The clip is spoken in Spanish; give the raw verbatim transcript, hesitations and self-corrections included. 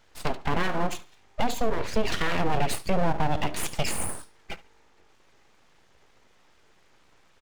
facturados, eso lo fija en el extremo del axis.